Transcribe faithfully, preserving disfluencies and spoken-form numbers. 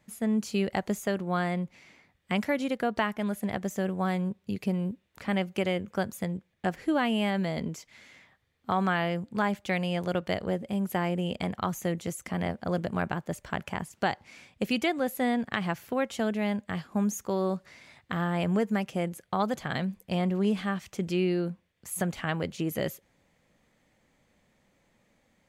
listen to episode one. I encourage you to go back and listen to episode one. You can kind of get a glimpse in, of who I am and all my life journey a little bit with anxiety, and also just kind of a little bit more about this podcast. But if you did listen, I have four children. I homeschool. I am with my kids all the time, and we have to do some time with Jesus.